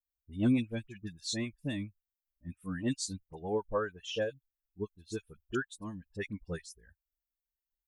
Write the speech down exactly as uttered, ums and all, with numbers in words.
The young inventor did the same thing, and for an instant the lower part of the shed looked as if a dirt storm had taken place there.